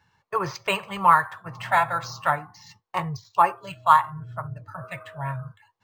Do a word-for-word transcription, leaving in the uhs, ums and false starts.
It was faintly marked with traverse stripes and slightly flattened from the perfect round.